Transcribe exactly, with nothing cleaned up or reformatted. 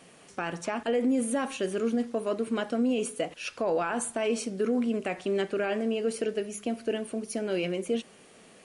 wsparcia, ale nie zawsze z różnych powodów ma to miejsce. Szkoła staje się drugim takim naturalnym jego środowiskiem, w którym funkcjonuje, więc jeżeli